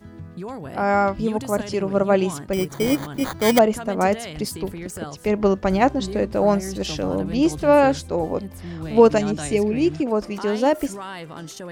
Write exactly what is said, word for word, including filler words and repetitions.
В его квартиру ворвались полицейские, чтобы арестовать преступника. Теперь было понятно, что это он совершил убийство, что вот, вот они все улики, вот видеозапись.